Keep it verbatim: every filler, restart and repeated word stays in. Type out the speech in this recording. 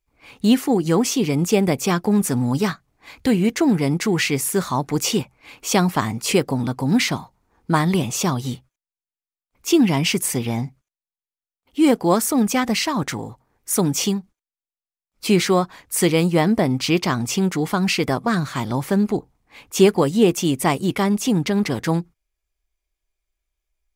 一副游戏人间的家公子模样，对于众人注视丝毫不怯，相反却拱了拱手，满脸笑意。竟然是此人，越国宋家的少主宋清。据说此人原本执掌青竹方氏的万海楼分部，结果业绩在一干竞争者中